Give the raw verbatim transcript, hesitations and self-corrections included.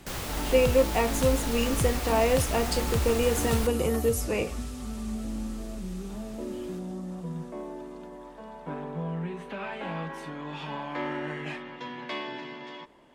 Railroad axles, wheels and tires are typically assembled in this way.